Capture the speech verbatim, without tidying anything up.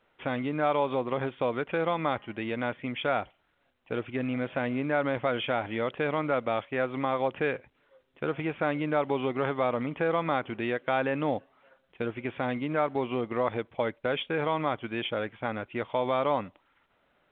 سنگین در آزادراه ثابت تهران محدوده نسیم شهر. ترافیک نیمه سنگین در محور شهریار تهران در برخی از مقاطع. ترافیک سنگین در بزرگراه ورامین تهران محدوده قلعه نو. ترافیک سنگین در بزرگراه پایکدشت تهران محدوده شرک صنعتی خاوران.